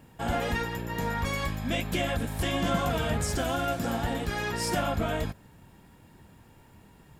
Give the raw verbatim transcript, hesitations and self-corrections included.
Make everything alright, Starlight, Starlight.